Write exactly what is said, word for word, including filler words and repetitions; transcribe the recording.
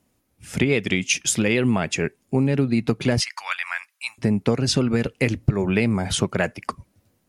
Friedrich Schleiermacher, un erudito clásico alemán, intentó resolver el problema socrático.